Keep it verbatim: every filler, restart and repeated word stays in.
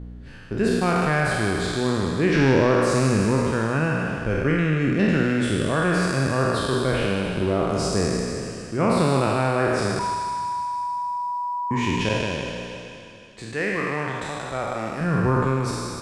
But this podcast will explore the visual art scene in North Carolina by bringing you interviews with artists and arts professionals throughout the state. We also want to highlight some you should check out. Today we're going to talk about the inner workings